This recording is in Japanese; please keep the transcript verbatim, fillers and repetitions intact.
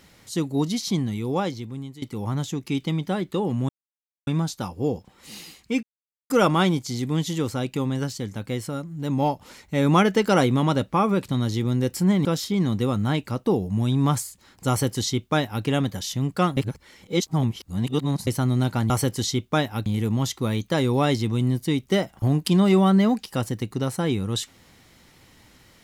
そしてご自身の弱い自分についてお話を聞いてみたいと思いました。ほう。いくら毎日自分史上最強を目指している武井さんでも、えー、生まれてから今までパーフェクトな自分で常に難しいのではないかと思います。挫折失敗諦めた瞬間、えさんの中に挫折失敗にいるもしくはいた弱い自分について本気の弱音を聞かせてください。よろしく。